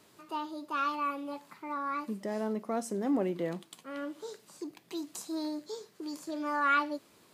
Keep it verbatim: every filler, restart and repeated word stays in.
That he died on the cross. He died on the cross, and then what did he do? Um, he became became alive.